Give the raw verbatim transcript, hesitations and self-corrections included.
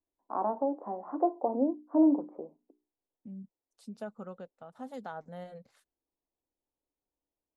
알아서 잘 하겠거니 하는 거지. 음, 진짜 그러겠다. 사실 나는